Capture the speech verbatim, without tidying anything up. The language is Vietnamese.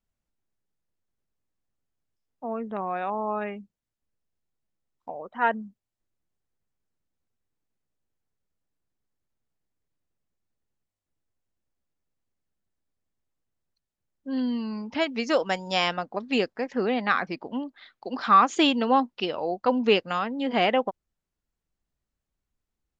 Ôi trời ơi, khổ thân. Ừm, thế ví dụ mà nhà mà có việc các thứ này nọ thì cũng cũng khó xin đúng không? Kiểu công việc nó như thế đâu có.